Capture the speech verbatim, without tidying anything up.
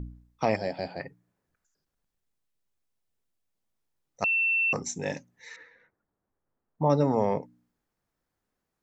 はいはいはいはい。なんですね。まあでも、